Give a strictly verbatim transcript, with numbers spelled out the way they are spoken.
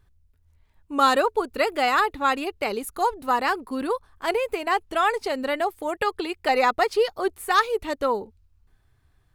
મારો પુત્ર ગયા અઠવાડિયે ટેલિસ્કોપ દ્વારા ગુરુ અને તેના ત્રણ ચંદ્રનો ફોટો ક્લિક કર્યા પછી ઉત્સાહિત હતો.